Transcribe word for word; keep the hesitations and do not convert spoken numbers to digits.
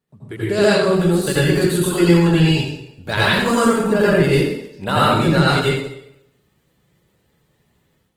బిడ్డ అకౌంట్ను సరిగ్గా చూసుకోలేమోనని బ్యాంకు అనుకుంటారంటే నా మీద